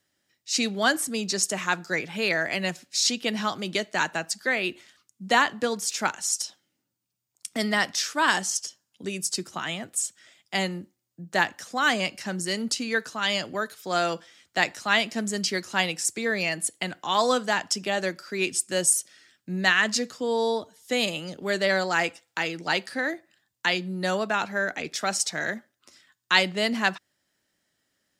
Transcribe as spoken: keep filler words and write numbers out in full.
She wants me just to have great hair. And if she can help me get that, that's great. That builds trust. And that trust leads to clients. And that client comes into your client workflow. That client comes into your client experience. And all of that together creates this magical thing where they're like, I like her. I know about her. I trust her. I then have